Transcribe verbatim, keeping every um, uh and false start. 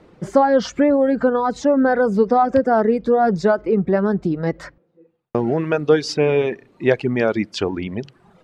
Sa e shprehur i kënaqur me rezultatet e arritura gjatë implementimit. Unë mendoj se ja kemi arrit qëllimin.